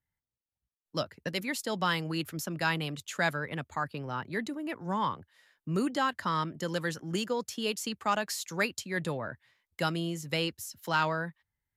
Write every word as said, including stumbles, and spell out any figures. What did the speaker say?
Look, if you're still buying weed from some guy named Trevor in a parking lot, you're doing it wrong. Mood dot com delivers legal T H C products straight to your door. Gummies, vapes, flour.